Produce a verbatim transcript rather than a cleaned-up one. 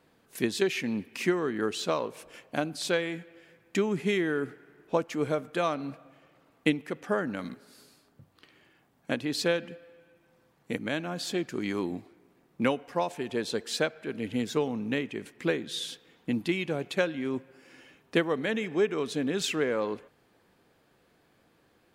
Physician, cure yourself, and say, do here what you have done in Capernaum. And he said, Amen, I say to you, no prophet is accepted in his own native place. Indeed, I tell you, there were many widows in Israel